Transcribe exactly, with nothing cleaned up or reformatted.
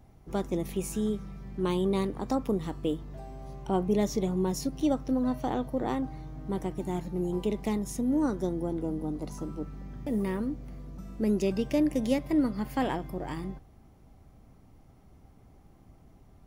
televisi, mainan, ataupun H P. Apabila sudah memasuki waktu menghafal Al-Quran, maka kita harus menyingkirkan semua gangguan-gangguan tersebut. Enam, menjadikan kegiatan menghafal Al-Quran